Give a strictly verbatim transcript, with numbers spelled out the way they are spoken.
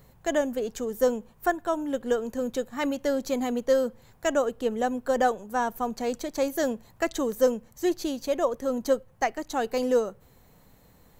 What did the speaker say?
Các đơn vị chủ rừng phân công lực lượng thường trực hai mươi tư trên hai mươi tư, các đội kiểm lâm cơ động và phòng cháy chữa cháy rừng, các chủ rừng duy trì chế độ thường trực tại các chòi canh lửa.